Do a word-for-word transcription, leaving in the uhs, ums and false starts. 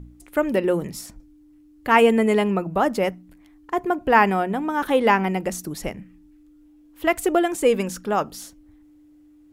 from the loans. Kaya na nilang mag-budget at magplano ng mga kailangan na gastusin. Flexible ang savings clubs.